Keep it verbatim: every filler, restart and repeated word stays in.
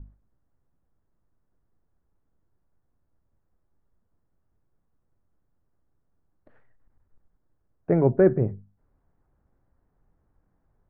Tengo Pepe.